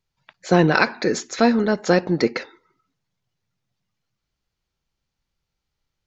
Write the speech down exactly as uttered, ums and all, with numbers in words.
Seine Akte ist zweihundert Seiten dick.